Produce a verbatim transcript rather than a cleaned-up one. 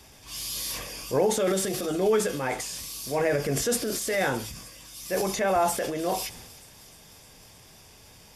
We're also listening for the noise it makes. We want to have a consistent sound. That will tell us that we're not